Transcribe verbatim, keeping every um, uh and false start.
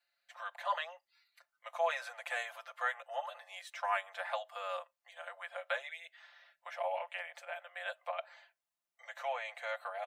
group coming, McCoy is in the cave with the pregnant woman, and he's trying to help her, you know, with her baby, which I'll, I'll get into that in a minute, but McCoy and Kirk are